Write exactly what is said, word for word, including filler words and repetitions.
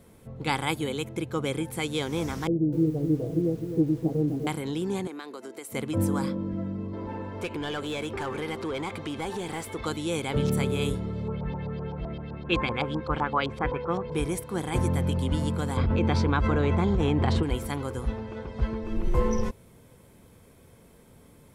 Garraio elektriko berritzaile honen amairu ibilgailu berriek Zubizarren bigarren linean emango dute zerbitzua. Teknologiarik aurreratuenak bidaia erraztuko die erabiltzaileei. Eta eraginkorragoa izateko berezko erraietatik ibiliko da eta semaforoetan lehentasuna izango du.